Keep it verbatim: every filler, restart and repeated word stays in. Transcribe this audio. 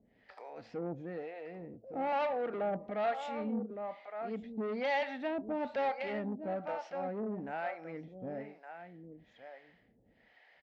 A urlop prosi i przyjeżdża pod okienko do swojej najmilszej.